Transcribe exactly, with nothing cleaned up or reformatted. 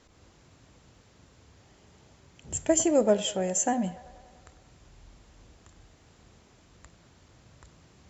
спасибо большое сами